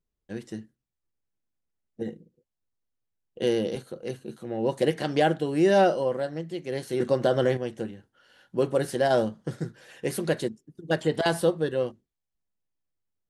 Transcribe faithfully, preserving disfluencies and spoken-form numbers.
¿lo viste? Eh, eh, es, co- es- es como vos querés cambiar tu vida o realmente querés seguir contando la misma historia. Voy por ese lado. Es un cachet- es un cachetazo, pero...